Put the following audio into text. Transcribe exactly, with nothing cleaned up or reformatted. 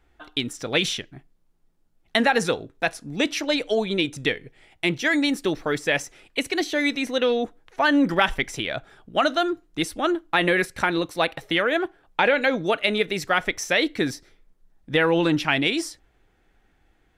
installation. And that is all. That's literally all you need to do. And during the install process, it's going to show you these little fun graphics here. One of them, this one, I noticed kind of looks like Ethereum. I don't know what any of these graphics say because they're all in Chinese.